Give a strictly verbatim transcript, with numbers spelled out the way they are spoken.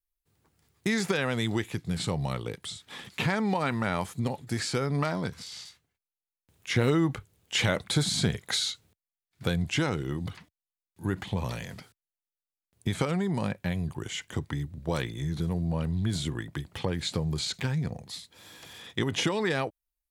Is there any wickedness on my lips? Can my mouth not discern malice? Job chapter six. Then Job replied, If only my anguish could be weighed and all my misery be placed on the scales, it would surely outweigh